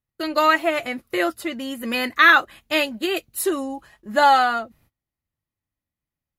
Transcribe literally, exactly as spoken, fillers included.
You can go ahead and filter these men out and get to the